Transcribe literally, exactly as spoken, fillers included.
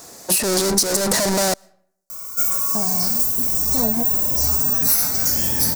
去我就觉得太慢。嗯，那他。